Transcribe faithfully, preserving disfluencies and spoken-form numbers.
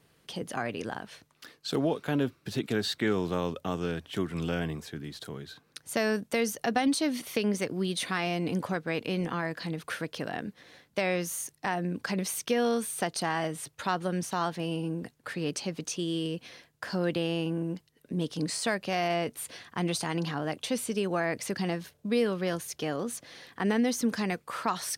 kids already love. So what kind of particular skills are, are the children learning through these toys? So there's a bunch of things that we try and incorporate in our kind of curriculum. There's um, kind of skills such as problem solving, creativity, coding, making circuits, understanding how electricity works, so kind of real, real skills. And then there's some kind of cross